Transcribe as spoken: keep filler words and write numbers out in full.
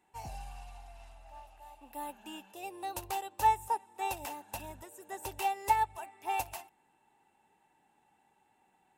गाड़ी के नंबर पे सत्ते रखे दस दस गेला पट्टे।